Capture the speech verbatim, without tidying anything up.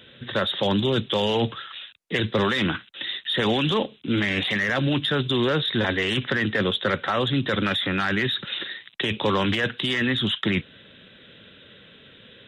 trasfondo de todo el problema. Segundo, me genera muchas dudas la ley frente a los tratados internacionales que Colombia tiene suscritos